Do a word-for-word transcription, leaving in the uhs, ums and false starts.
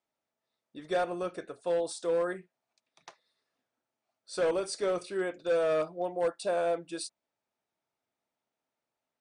You've got to look at the full story. So let's go through it uh, one more time. Just